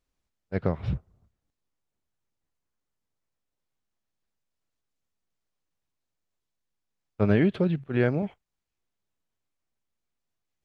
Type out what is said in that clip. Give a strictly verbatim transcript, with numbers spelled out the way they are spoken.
D'accord. T'en as eu, toi, du polyamour?